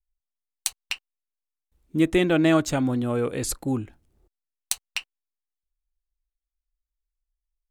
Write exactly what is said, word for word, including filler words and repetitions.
Nyithindo ne ochamo nyoyo e skul.